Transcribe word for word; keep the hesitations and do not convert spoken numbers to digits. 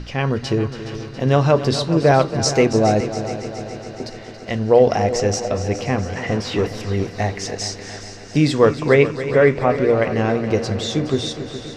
camera to, and they'll help to smooth out and stabilize and roll axis of the camera, hence your three axis. These work great, very popular right now. You can get some super